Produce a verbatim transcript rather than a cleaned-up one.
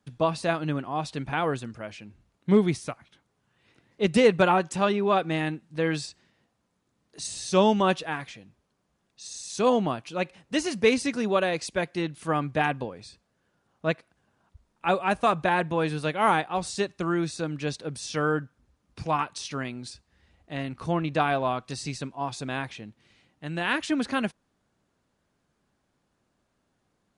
bust out into an Austin Powers impression. Movie sucked. It did, but I'll tell you what, man, there's so much action. So much. Like, this is basically what I expected from Bad Boys. Like, I, I thought Bad Boys was like, all right, I'll sit through some just absurd plot strings and corny dialogue to see some awesome action. And the action was kind of